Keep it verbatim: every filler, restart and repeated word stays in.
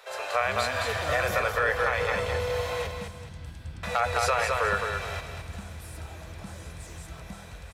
sometimes, and it's on a very high end. Not designed for